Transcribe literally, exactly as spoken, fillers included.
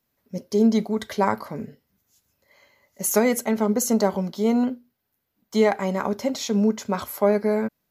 mit denen die gut klarkommen. Es soll jetzt einfach ein bisschen darum gehen, dir eine authentische Mutmach-Folge